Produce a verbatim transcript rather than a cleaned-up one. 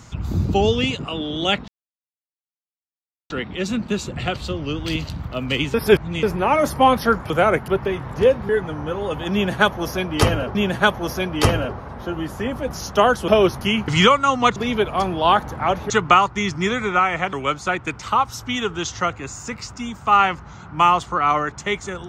fully electric. Isn't this absolutely amazing? This is not a sponsored without it, but they did here in the middle of Indianapolis, Indiana. Indianapolis, Indiana. Should we see if it starts with host key? If you don't know much, leave it unlocked out here about these. Neither did I. I had our website. The top speed of this truck is sixty-five miles per hour. It takes at